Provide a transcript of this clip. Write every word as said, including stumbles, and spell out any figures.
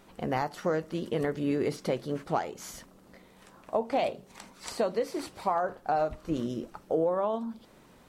and that's where the interview is taking place. Okay, so this is part of the oral